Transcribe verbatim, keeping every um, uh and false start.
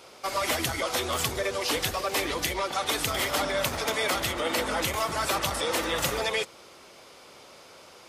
Eu tenho super no shape da maneira, eu tenho uma cabeça e cadê? Tudo vira de maneira, nem uma praça pra ser, eu tenho